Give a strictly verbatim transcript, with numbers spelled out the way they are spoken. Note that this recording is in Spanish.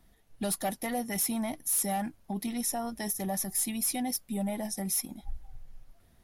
Los carteles de cine se han utilizado desde las exhibiciones pioneras del cine.